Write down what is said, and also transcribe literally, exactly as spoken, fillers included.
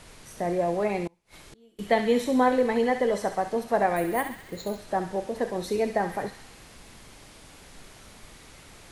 estaría bueno. Y, y también sumarle, imagínate, los zapatos para bailar, esos tampoco se consiguen tan fácil.